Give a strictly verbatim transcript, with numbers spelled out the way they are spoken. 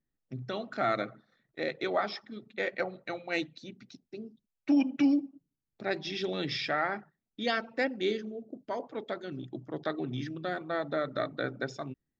Então, cara, é, eu acho que é, é, um- é uma equipe que tem tudo para deslanchar e até mesmo ocupar o protagoni- o protagonismo da, da- da- da- da- dessa.